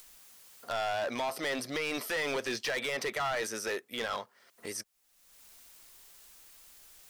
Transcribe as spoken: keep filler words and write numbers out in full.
Uh, Mothman's main thing with his gigantic eyes is that, you know, he's